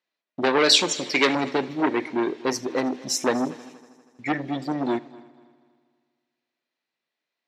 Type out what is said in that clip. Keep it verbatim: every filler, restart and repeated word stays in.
Des relations sont également établies avec le Hezb el-Islami, Gulbuddin de